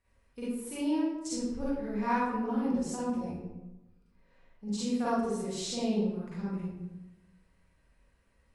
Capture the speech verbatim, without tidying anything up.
It seemed to put her half in mind of something, and she felt as if shame were coming.